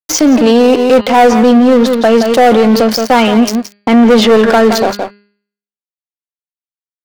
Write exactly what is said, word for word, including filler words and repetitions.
Recently, it has been used by historians of science and visual culture.